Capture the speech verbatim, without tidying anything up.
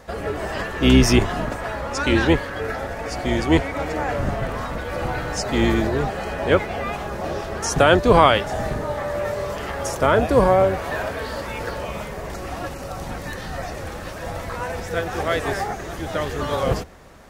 Easy. Excuse me. Excuse me. Excuse me. Yep. It's time to hide. It's time to hide. It's time to hide this two thousand dollars.